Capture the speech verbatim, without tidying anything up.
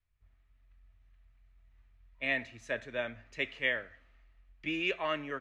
And he said to them, "Take care, be on your